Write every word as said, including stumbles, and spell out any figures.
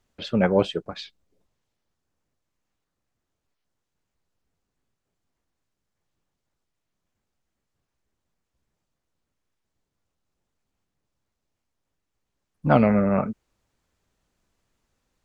su negocio, pues. No, no, no, no.